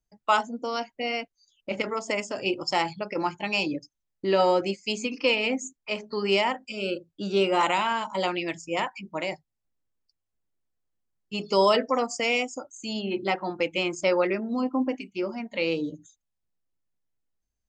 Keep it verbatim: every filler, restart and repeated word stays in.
pasan todo este, este proceso, y, o sea, es lo que muestran ellos, lo difícil que es estudiar eh, y llegar a, a la universidad en Corea. Y todo el proceso, sí, la competencia, se vuelven muy competitivos entre ellos.